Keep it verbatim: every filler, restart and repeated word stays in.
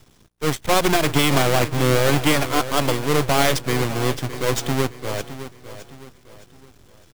there's probably not a game I like more. And again, I, I'm a little biased, maybe I'm a little too close to it, but